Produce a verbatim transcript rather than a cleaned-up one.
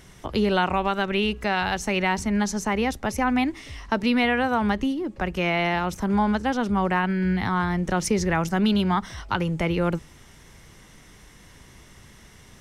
I la roba d'abric eh, seguirà sent necessària, especialment a primera hora del matí, perquè els termòmetres es mouran eh, entre els sis graus de mínima a l'interior